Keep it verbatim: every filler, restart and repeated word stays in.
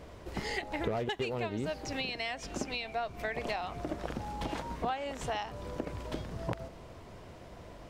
Everybody comes up to me and asks me about Vertigo. Why is that?